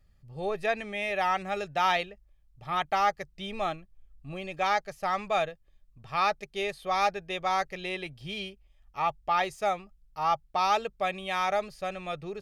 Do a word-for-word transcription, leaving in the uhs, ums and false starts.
भोजनमे रान्हल दालि, भाँटाक तीमन, मुनिगाक साम्बर, भातके स्वाद देबाक लेल घी आ पायसम आ पाल पनियारम सन मधुर